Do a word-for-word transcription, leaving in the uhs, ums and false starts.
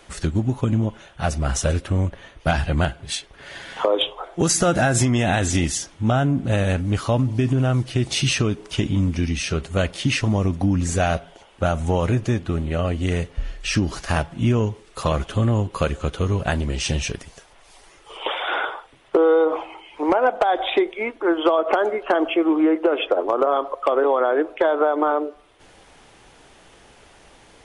گفتگو بکنیم و از محضرتون بهره مند بشیم. استاد عظیمی عزیز، من میخوام بدونم که چی شد که اینجوری شد و کی شما رو گول زد و وارد دنیای شوخ طبعی و کارتون و کاریکاتور و انیمیشن شدید؟ من بچگی ذاتاً دید همچین روحیه‌ای داشتم. حالا هم کارهای هنری کردم، هم